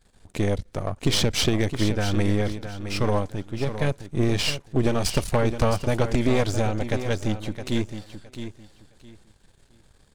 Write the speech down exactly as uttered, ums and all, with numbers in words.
a kisebbségek védelméért sorolhatnék ügyeket, és ugyanazt a fajta negatív érzelmeket vetítjük ki